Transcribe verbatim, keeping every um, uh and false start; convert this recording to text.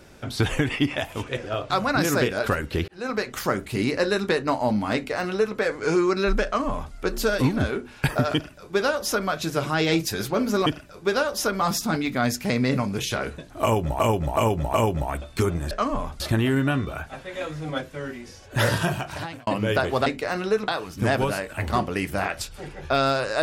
Absolutely, yeah. We are. And when I say that, a little bit croaky, a little bit croaky, a little bit not on mic, and a little bit who, and a little bit ah. But uh, you know, uh, without so much as a hiatus. When was the last? Without so much time you guys came in on the show? Oh my, oh my, oh my, oh my goodness. Oh, can you remember? I think I was in my thirties. Hang on, that, well, that, and a little. That was there never. Was, that, I can't believe that. Uh,